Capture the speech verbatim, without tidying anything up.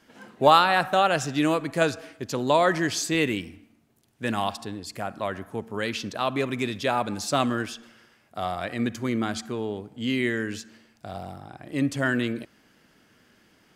Why? I thought, I said, you know what, because it's a larger city than Austin. It's got larger corporations. I'll be able to get a job in the summers, uh, in between my school years, uh, interning.